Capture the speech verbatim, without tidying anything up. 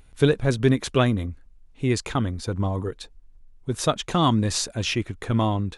"Philip has been explaining. He is coming," said Margaret, with such calmness as she could command.